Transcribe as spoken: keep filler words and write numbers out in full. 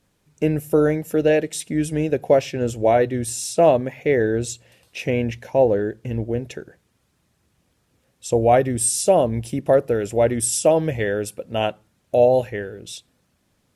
inferring for that, excuse me. The question is, why do some hairs change color in winter? So why do some, key part there is, why do some hairs but not all hairs